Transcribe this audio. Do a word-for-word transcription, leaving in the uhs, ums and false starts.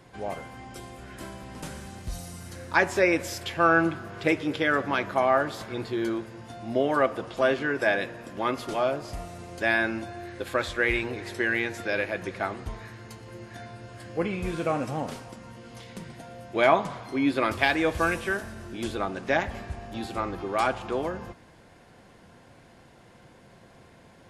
Water. I'd say it's turned taking care of my cars into more of the pleasure that it once was than the frustrating experience that it had become. What do you use it on at home? Well, we use it on patio furniture, we use it on the deck, use it on the garage door.